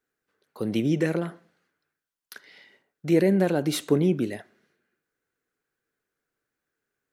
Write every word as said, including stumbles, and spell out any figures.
condividerla, di renderla disponibile.